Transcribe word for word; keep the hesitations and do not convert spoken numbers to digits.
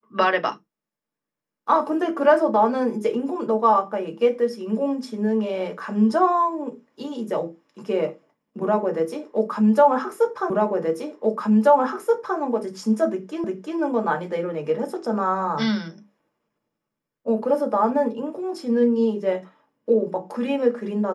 말해봐. 아, 근데 그래서 나는 이제 인공, 너가 아까 얘기했듯이 인공지능의 감정이 이제 어, 이게 뭐라고 해야 되지? 어, 감정을 학습한, 뭐라고 해야 되지? 어, 감정을 학습하는 거지. 진짜 느끼, 느끼는 건 아니다. 이런 얘기를 했었잖아. 응. 어, 그래서 나는 인공지능이 이제, 어, 막 그림을 그린다.